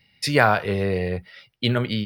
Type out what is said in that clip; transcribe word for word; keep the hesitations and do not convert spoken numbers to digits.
Sia, ehm, i nom i